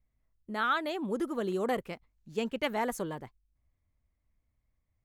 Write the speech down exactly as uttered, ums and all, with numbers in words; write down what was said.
நானே முதுகு வலியோட இருக்கேன், என்கிட்ட வேல சொல்லாத.